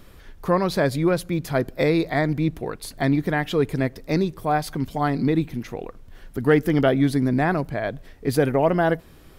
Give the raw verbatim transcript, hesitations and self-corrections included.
Khronos has U S B Type A and B ports, and you can actually connect any class-compliant MIDI controller. The great thing about using the NanoPad is that it automatically